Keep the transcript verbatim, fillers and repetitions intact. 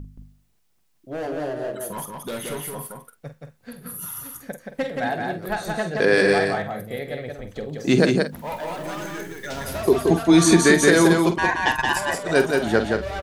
Wow, wow, wow, fuck, dat is zo fuck. Hey man, okay, gotta make some jokes. Yeah, yeah. Coincidência é o... Já, já.